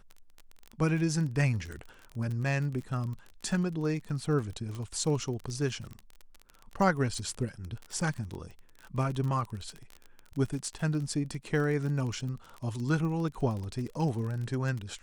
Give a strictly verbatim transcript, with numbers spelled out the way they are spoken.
But it is endangered when men become timidly conservative of social position. Progress is threatened, secondly, by democracy, with its tendency to carry the notion of literal equality over into industry.